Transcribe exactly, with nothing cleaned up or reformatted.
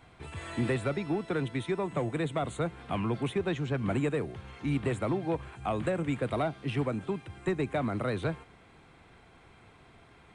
Des de Vigo, transmissió del Taugrés Barça, amb locució de Josep Maria Déu. I des de Lugo, el derbi català Joventut T D K Manresa,